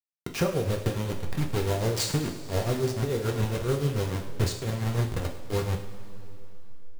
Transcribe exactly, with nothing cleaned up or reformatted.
The trouble had been with the people while asleep, while I was there in the early morning to spend the night for them.